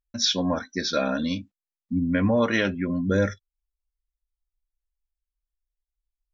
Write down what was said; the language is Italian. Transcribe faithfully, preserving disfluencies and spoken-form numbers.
Marchesani in memoria di Umberto